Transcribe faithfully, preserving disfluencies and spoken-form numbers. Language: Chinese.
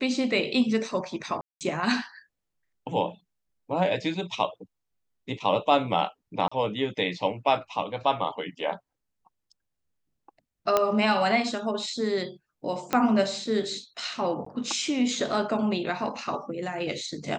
必须得硬着头皮跑家。我妈呀，就是跑，你跑了半马，然后你又得从半跑个半马回家。呃，没有，我那时候是我放的是跑去十二公里，然后跑回来也是这样。